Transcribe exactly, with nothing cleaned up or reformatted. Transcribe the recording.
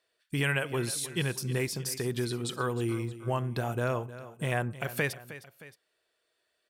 The internet was in its nascent stages. It was early one point oh, and I faced